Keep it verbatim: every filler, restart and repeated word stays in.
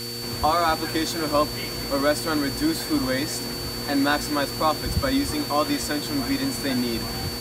Our application will help a restaurant reduce food waste and maximize profits by using all the essential ingredients they need.